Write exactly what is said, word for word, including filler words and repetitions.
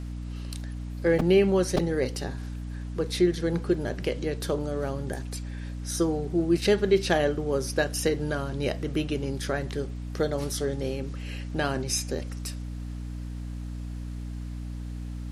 Her name was Henrietta, but children could not get their tongue around that. So whichever the child was that said Nani at the beginning, trying to pronounce her name, Nani stuck.